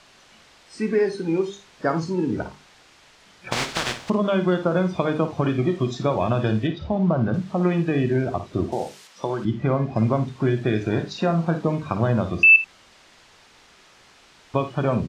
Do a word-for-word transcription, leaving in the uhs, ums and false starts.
씨비에스 뉴스 양승일입니다. 코로나십구에 따른 사회적 거리두기 조치가 완화된 뒤 처음 맞는 할로윈데이를 앞두고 서울 이태원 관광특구 일대에서의 치안 활동 강화에 나섰습니다. 촬영